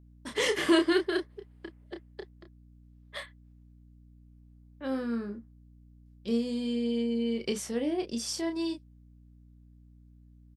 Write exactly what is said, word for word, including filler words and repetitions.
うん。えー、え、それ一緒に、